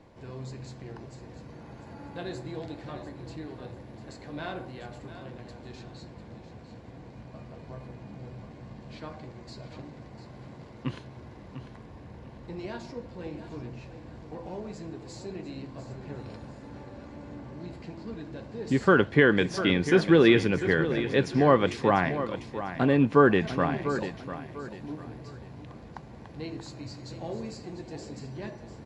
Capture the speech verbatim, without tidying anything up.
those experiences. That is the only concrete material that has come out of the astral plane expeditions. Apart from one shocking exception. In the astral plane footage, we're always in the vicinity of the pyramid. We've concluded that this... You've heard of pyramid schemes. This really isn't a pyramid. It's more of a triangle. An inverted triangle. Native species always in the distance, and yet